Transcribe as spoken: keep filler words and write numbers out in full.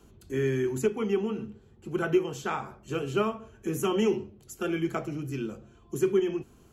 Euh, ou c'est le premier monde qui peut devant char. Jean, Jean, Zamiou, Stanley Lucas toujours dit là. Ou c'est le premier monde.